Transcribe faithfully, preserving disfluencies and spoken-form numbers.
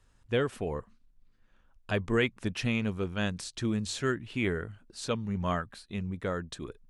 Therefore, I break the chain of events to insert here some remarks in regard to it.